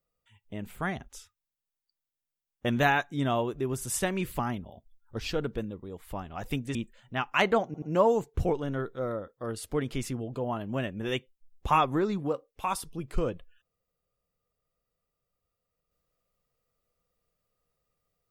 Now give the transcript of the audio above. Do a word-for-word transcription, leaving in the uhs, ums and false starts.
in France. And that, you know, it was the semifinal, or should have been the real final. I think this. Now, I don't know if Portland or, or, or Sporting K C will go on and win it. They really will, possibly could.